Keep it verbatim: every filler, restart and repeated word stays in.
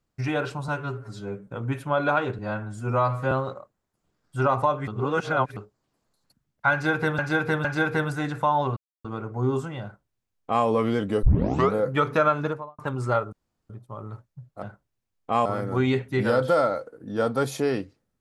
Cüce yarışmasına katılacak. Ya büyük ihtimalle hayır. Yani zürafa zürafa büyük olur. O da şey yaptı. Pencere temiz, pencere temiz, pencere temizleyici falan olurdu böyle. Boyu uzun ya. Aa, olabilir gök. Gö gökdelenleri falan temizlerdi büyük ihtimalle. Yani, Aa, aynen. Boyu yettiği Ya kadar. da ya da şey